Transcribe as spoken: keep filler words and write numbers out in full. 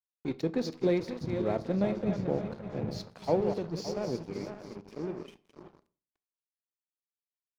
He took his place, grabbed a knife and fork, and scowled at the savagery of the television.